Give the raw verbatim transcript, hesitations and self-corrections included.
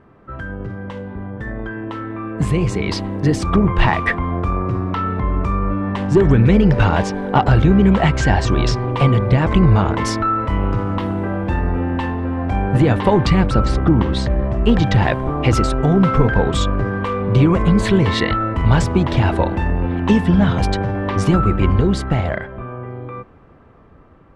This is the screw pack. The remaining parts are aluminum accessories and adapting mounts. There are four types of screws. Each type has its own purpose. During installation, must be careful. If lost, there will be no spare.